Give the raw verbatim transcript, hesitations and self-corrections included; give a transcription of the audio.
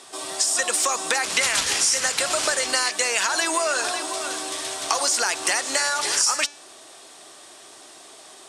Sit the fuck back down. Seem like everybody nowadays Hollywood. I was like that now. I'm a